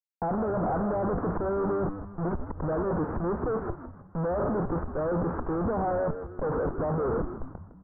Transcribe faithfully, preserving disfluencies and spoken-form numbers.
Anderen Angaben zufolge liegt die Quelle des Flusses nördlich des Berges Stöberhai auf etwa Höhe.